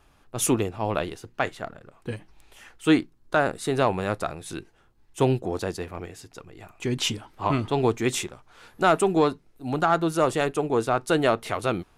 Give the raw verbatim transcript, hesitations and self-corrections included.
那苏联后来也是败下来了。对，所以但现在我们要讲的是中国在这方面是怎么样崛起了。好、嗯，中国崛起了。那中国我们大家都知道，现在中国是他正要挑战